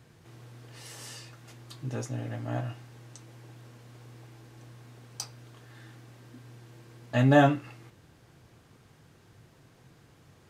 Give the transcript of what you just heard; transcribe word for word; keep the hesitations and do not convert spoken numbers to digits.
It doesn't really matter. And then